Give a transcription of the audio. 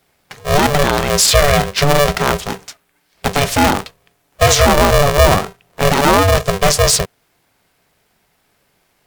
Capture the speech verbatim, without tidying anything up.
Lebanon and Syria joined the conflict, but they failed. Israel won the war, and got on with the business of